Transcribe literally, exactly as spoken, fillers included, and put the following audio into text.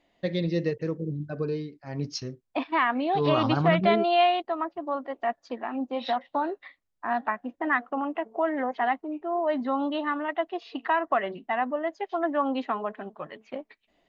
এটাকে নিজের দেশের উপর হিংসা বলেই আহ, নিচ্ছে। হ্যাঁ, আমিও তো এই আমার মনে বিষয়টা হয় নিয়েই তোমাকে বলতে চাচ্ছিলাম যে যখন আহ, পাকিস্তান আক্রমণটা করলো, তারা কিন্তু ওই জঙ্গি হামলাটাকে স্বীকার করেনি, তারা বলেছে কোনো জঙ্গি সংগঠন করেছে।